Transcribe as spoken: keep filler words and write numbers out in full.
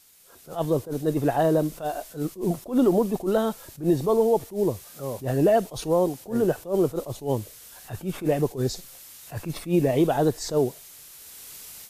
افضل ثالث نادي في العالم، فكل الامور دي كلها بالنسبه له هو بطوله. أوه. يعني لاعب اسوان كل أوه. الاحترام لفريق اسوان، اكيد في لعيبه كويسه، اكيد في لعيبه عايزه تتسوق،